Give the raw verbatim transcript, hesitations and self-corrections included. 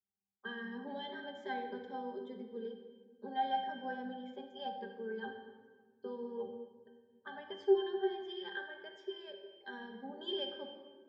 আ হুমায়ূন আহমেদ স্যারের কথাও যদি বলি, উনার লেখা বই আমি রিসেন্টলি একটা পড়লাম। তো আমার কাছে মনে হয় যে আমার কাছে আ গুণী লেখক